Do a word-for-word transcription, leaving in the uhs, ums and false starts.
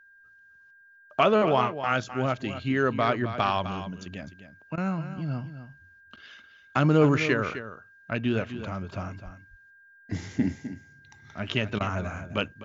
Otherwise, we'll have to hear about your bowel movements again. Well, you know, I'm an oversharer. I do that from time to time. I can't deny that, but